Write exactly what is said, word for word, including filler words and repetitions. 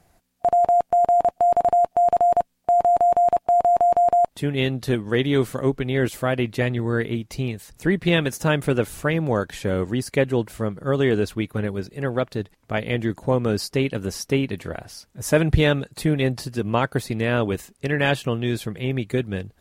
Tune in to Radio for Open Ears Friday, January eighteenth. three p.m. it's time for the Framework Show, rescheduled from earlier this week when it was interrupted by Andrew Cuomo's State of the State address. At seven p.m., tune in to Democracy Now! With international news from Amy Goodman.